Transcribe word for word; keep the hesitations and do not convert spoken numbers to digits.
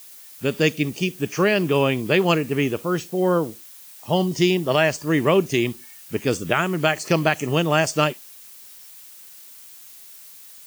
that they can keep the trend going. They want it to be the first four home team, the last three road team, because the Diamondbacks come back and win last night.